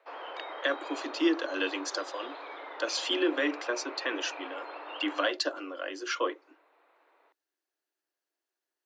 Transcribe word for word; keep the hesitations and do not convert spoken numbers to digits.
Er profitierte allerdings davon, dass viele Weltklasse-Tennisspieler die weite Anreise scheuten.